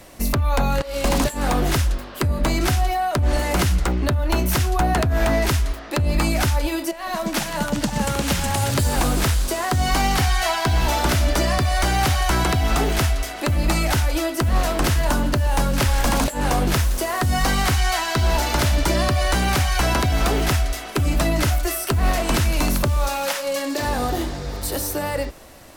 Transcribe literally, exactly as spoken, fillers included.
Just let it